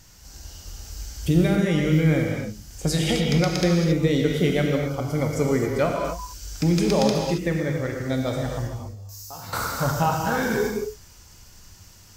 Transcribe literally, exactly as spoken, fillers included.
빛나는 이유는 사실 핵 융합 때문인데 이렇게 얘기하면 너무 감성이 없어 보이겠죠? 우주가 어둡기 때문에 별이 빛난다 생각합니다.